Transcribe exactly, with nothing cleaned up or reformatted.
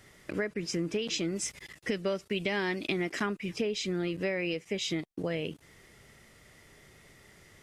representations could both be done in a computationally very efficient way.